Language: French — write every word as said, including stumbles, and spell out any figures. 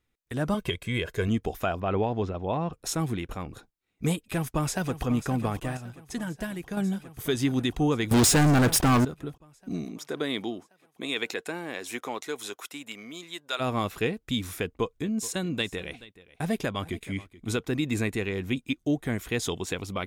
La Banque Q est reconnue pour faire valoir vos avoirs sans vous les prendre. Mais quand vous pensez à votre quand premier compte bancaire, tu sais, dans le temps à l'école, là, vous faisiez vos dépôts avec vos scènes dans la petite enveloppe. Mmh, c'était bien beau. Mais avec le temps, ce vieux compte-là vous a coûté des milliers de dollars en frais, puis vous ne faites pas une scène d'intérêt. Avec la Banque Q, vous obtenez des intérêts élevés et aucun frais sur vos services bancaires.